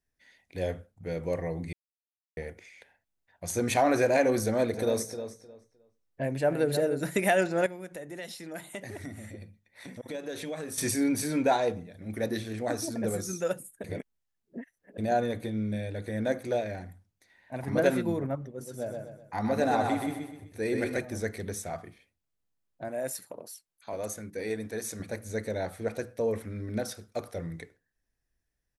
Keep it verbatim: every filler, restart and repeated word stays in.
لعب بره وجه. اصل مش عامله زي الاهلي والزمالك كده اصلا. آه، مش عامل مش عارف الزمالك عارف الزمالك ممكن تأدي عشرين واحد. ممكن ادي عشرين واحد السيزون السيزون ده عادي يعني، ممكن ادي عشرين واحد السيزون ده السيزون بس. ده بس. لكن يعني لكن لكن هناك لا يعني. انا في دماغي في جو عامة رونالدو بس فعلا. عامة يا عفيفي، انت ايه محتاج تذاكر لسه يا عفيفي؟ انا اسف خلاص. خلاص انت ايه، انت لسه محتاج تذاكر يا عفيفي، محتاج تطور في- من نفسك اكتر من كده.